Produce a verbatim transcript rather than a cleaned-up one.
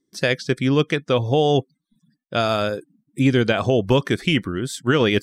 text, if you look at the whole, uh, either that whole book of Hebrews, really, it's